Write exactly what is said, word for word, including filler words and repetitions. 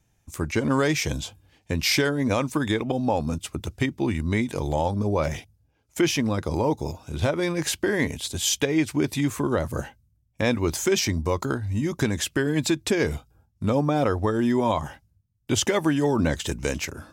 for generations and sharing unforgettable moments with the people you meet along the way. Fishing like a local is having an experience that stays with you forever. And with Fishing Booker, you can experience it too, no matter where you are. Discover your next adventure